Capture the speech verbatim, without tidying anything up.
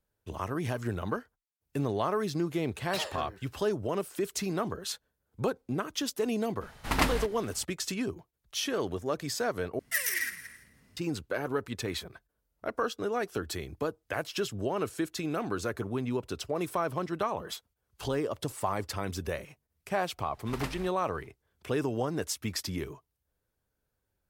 Lottery have your number? In the lottery's new game Cash Pop, you play one of fifteen numbers. But not just any number. Play the one that speaks to you. Chill with Lucky seven or thirteen's bad reputation. I personally like thirteen, but that's just one of fifteen numbers that could win you up to twenty-five hundred dollars. Play up to five times a day. Cash Pop from the Virginia Lottery. Play the one that speaks to you.